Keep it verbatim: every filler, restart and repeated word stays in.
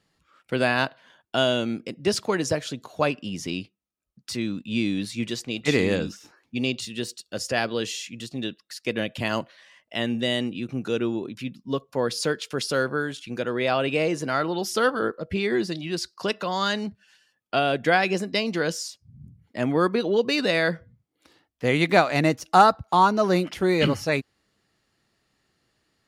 for that. Um, it, Discord is actually quite easy to use. You just need to, it is. You need to just establish, you just need to get an account. And then you can go to, if you look for search for servers, you can go to Reality Gaze and our little server appears and you just click on uh, Drag Isn't Dangerous and we're, we'll be there. There you go. And it's up on the link tree. It'll say